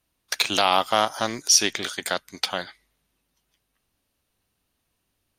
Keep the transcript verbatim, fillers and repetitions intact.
Clara an Segelregatten teil.